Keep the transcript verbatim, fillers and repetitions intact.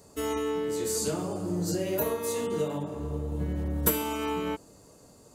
'Cause your songs, they all too long.